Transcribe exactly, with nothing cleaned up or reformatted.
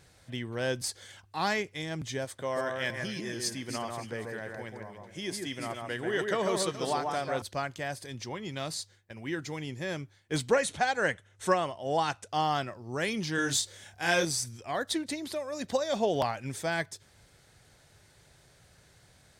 Reds. I am Jeff Carr, and, and he is Stephen Offenbaker. I point the wrong. He is Stephen Offenbaker. We are co-hosts of the Locked On Reds podcast, and joining us, and we are joining him, is Bryce Patrick from Locked On Rangers, as our two teams don't really play a whole lot. In fact,